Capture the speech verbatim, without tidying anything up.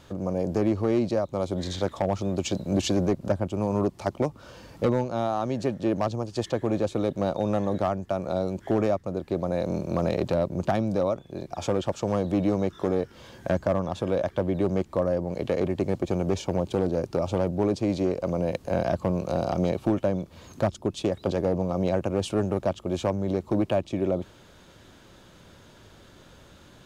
মানে দেরি হয়েই যায়, আপনারা আসলে জিনিসটা ক্ষমা সুন্দর দৃষ্টিতে দেখার জন্য অনুরোধ থাকলো। এবং আমি যে মাঝে মাঝে চেষ্টা করি যে আসলে অন্যান্য গান টান করে আপনাদেরকে মানে মানে এটা টাইম দেওয়ার, আসলে সবসময় ভিডিও মেক করে, কারণ আসলে একটা ভিডিও মেক করা এবং এটা এডিটিংয়ের পেছনে বেশ সময় চলে যায়। তো আসলে আমি বলেছি যে মানে এখন আমি ফুল টাইম কাজ করছি একটা জায়গায় এবং আমি একটা রেস্টুরেন্টেও কাজ করছি, সব মিলিয়ে খুবই টাইট শিডিউল। আমি